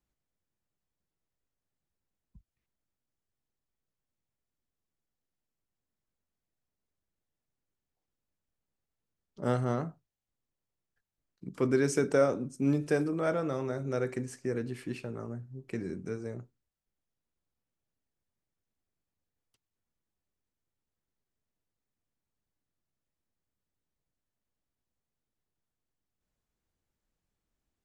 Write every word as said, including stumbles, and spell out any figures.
Aham. Poderia ser até. Nintendo não era, não, né? Não era aqueles que era de ficha, não, né? Aquele desenho.